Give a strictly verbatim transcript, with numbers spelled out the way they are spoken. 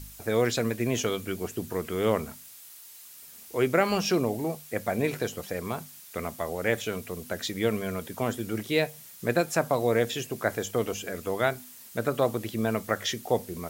θεώρησαν με την είσοδο του εικοστού πρώτου αιώνα. Ο Ιμπράμ Σούνογλου επανήλθε στο θέμα των απαγορεύσεων των ταξιδιών μειονοτικών στην Τουρκία μετά τις απαγορεύσεις του καθεστώτος Ερντογάν μετά το αποτυχημένο πραξικόπημα